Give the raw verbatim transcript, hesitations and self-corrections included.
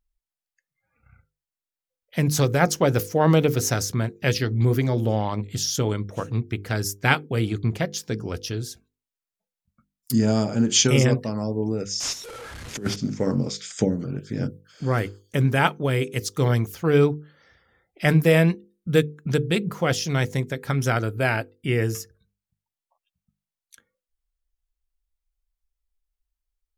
And so that's why the formative assessment as you're moving along is so important, because that way you can catch the glitches. Yeah, and it shows and, up on all the lists, first and foremost, formative, yeah. Right. And that way it's going through. And then the the big question I think that comes out of that is,